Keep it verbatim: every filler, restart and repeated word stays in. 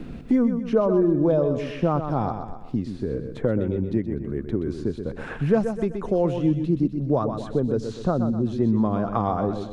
"You jolly well shut up," he said, turning indignantly to his sister. "Just because you did it once when the sun was in my eyes